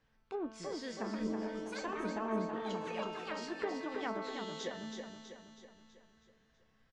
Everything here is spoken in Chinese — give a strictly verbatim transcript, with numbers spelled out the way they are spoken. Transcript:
不只是商品，商品当然很重要，只是更重要的是人。